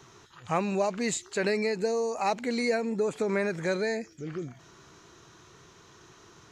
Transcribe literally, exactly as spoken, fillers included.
हम वापस चढ़ेंगे, तो आपके लिए हम दोस्तों मेहनत कर रहे हैं। बिल्कुल।